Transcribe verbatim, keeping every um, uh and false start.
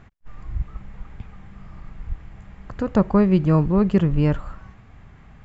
кто такой видеоблогер вверх